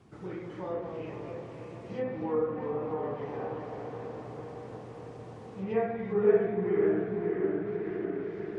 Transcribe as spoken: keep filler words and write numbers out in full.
did work on our behalf. And yet we were living weird, weird, weird.